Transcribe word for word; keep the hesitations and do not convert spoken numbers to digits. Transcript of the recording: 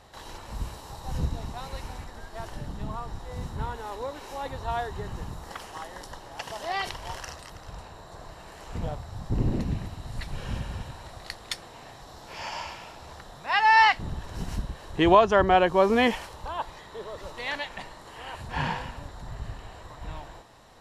No, no, whoever's flag is higher gets it. Higher? Yeah. Yep. Medic! He was our medic, wasn't he?